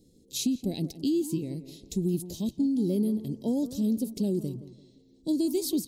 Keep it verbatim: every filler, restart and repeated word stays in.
cheaper and easier to weave cotton, linen and all kinds of clothing, although this was